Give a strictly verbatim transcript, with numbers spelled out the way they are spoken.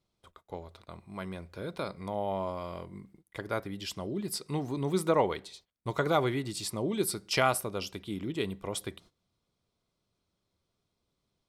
какого-то там момента это, но когда ты видишь на улице, ну вы, ну вы здороваетесь, но когда вы видитесь на улице, часто даже такие люди, они просто